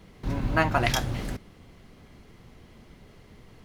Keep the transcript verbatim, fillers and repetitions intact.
นั่งก่อนเลยครับ